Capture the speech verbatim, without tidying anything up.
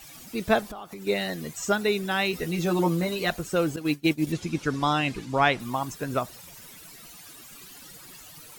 Happy Pep Talk again. It's Sunday night, and these are little mini episodes that we give you just to get your mind right. Mom spends off